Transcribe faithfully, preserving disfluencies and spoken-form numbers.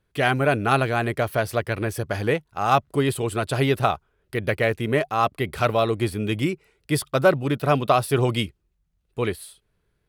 Camera نہ لگانے کا فیصلہ کرنے سے پہلے آپ کو یہ سوچنا چاہیے تھا کہ ڈکیتی میں آپ کے گھر والوں کی زندگی کس قدر بری طرح متاثر ہوگی۔ (پولیس)